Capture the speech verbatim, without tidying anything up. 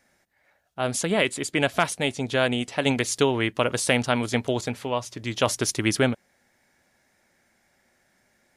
Um, so yeah, it's it's been a fascinating journey telling this story, but at the same time it was important for us to do justice to these women.